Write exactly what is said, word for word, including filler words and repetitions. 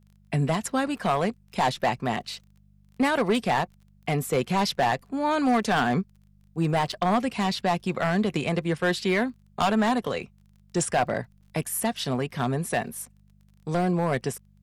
And that's why we call it Cashback Match. Now to recap and say cashback one more time. We match all the cashback you've earned at the end of your first year automatically. Discover exceptionally common sense. Learn more at Discover.